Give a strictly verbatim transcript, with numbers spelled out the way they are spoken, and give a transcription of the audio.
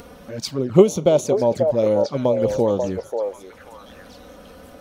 It's really. Who's the best at multiplayer among the four of you?